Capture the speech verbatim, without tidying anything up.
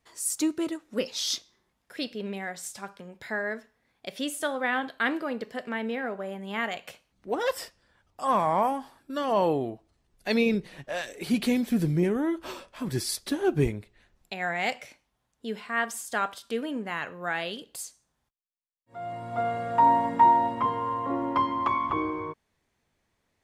Stupid wish. Creepy mirror-stalking perv. If he's still around, I'm going to put my mirror away in the attic. What? Aw, no. I mean, uh, he came through the mirror? How disturbing. Eric, you have stopped doing that, right?